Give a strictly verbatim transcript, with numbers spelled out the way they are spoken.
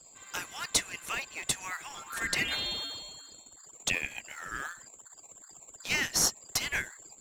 I want to invite you to our home for dinner. Dinner? Yes, dinner.